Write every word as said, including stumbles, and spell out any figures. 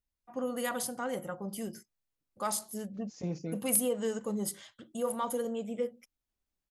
por ligar bastante à letra, ao conteúdo. Gosto de, de- Sim, de sim. poesia de, de conteúdos. E houve uma altura da minha vida